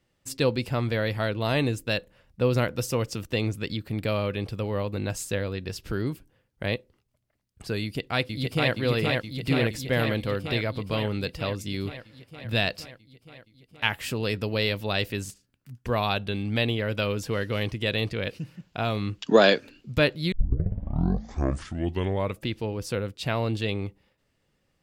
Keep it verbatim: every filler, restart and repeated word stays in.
still become very hard line is that those aren't the sorts of things that you can go out into the world and necessarily disprove, right? So you can, I, you, you can't I, really you can't, you do an experiment or dig up a bone that tells you that actually the way of life is broad and many are those who are going to get into it. Um, right. But you comfortable than a lot of people with sort of challenging